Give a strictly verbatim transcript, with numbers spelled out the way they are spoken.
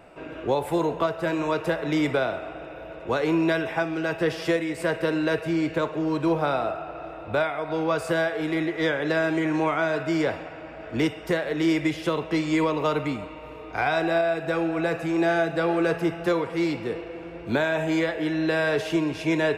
وفرقة وتأليبا، وإن الحملة الشرسة التي تقودها بعض وسائل الإعلام المعادية للتأليب الشرقي والغربي على دولتنا دولة التوحيد ما هي إلا شنشنة